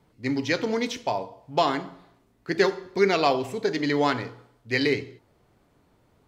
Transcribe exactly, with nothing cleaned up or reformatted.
din bugetul municipal bani câte până la o sută de milioane de lei